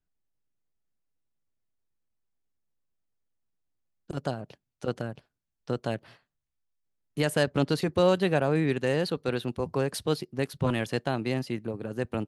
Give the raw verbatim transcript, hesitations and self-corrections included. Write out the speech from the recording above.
Total, total, total. Y hasta de pronto sí puedo llegar a vivir de eso, pero es un poco de, exposi- de exponerse también, si logras de pronto